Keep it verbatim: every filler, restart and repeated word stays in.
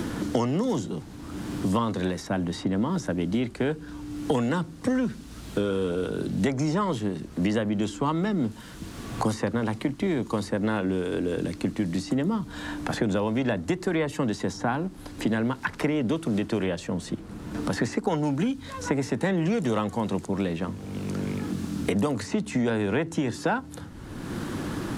On ose vendre les salles de cinéma, ça veut dire qu'on n'a plus euh, d'exigences vis-à-vis de soi-même concernant la culture, concernant le, le, la culture du cinéma. Parce que nous avons vu la détérioration de ces salles, finalement, a créé d'autres détériorations aussi. Parce que ce qu'on oublie, c'est que c'est un lieu de rencontre pour les gens. Et donc, si tu retires ça,